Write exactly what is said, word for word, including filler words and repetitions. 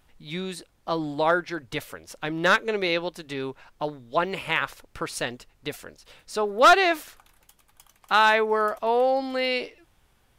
use a larger difference. I'm not going to be able to do a one half percent difference. So what if I were only